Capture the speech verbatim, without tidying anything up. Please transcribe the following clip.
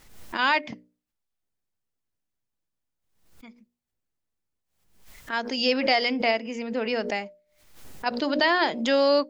आठ। हाँ तो ये भी टैलेंट है, हर किसी में थोड़ी होता है। अब तू बता, जो